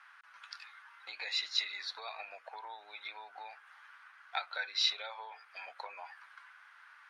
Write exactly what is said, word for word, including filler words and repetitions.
rigashyikirizwa Umukuru w'Igihugu akarishyiraho umukono.